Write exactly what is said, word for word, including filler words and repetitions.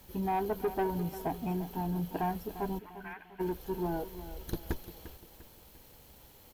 Al final, la protagonista entra en un trance para encontrar al observador.